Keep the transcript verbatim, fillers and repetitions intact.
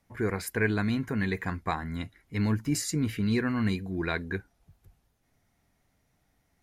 proprio rastrellamento nelle campagne e moltissimi finirono nei gulag.